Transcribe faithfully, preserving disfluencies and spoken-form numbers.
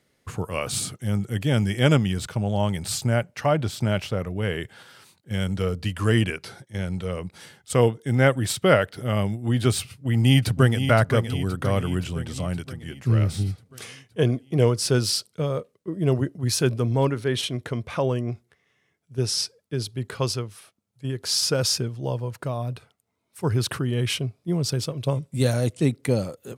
for us. And again, the enemy has come along and snatch, tried to snatch that away and uh, degrade it. And um, so in that respect, um, we just, we need to bring it back bring up to where God originally designed it to be addressed. Mm-hmm. And, you know, it says, uh, you know, we, we said the motivation compelling this is because of the excessive love of God for his creation. You want to say something, Tom? Yeah, I think uh,